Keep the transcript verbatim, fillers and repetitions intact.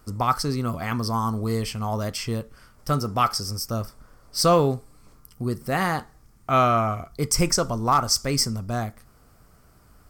boxes, you know, Amazon, Wish, and all that shit. Tons of boxes and stuff. So with that, uh, it takes up a lot of space in the back.